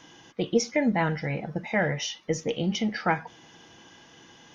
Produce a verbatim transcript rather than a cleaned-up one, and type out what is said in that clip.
The eastern boundary of the parish is the ancient track.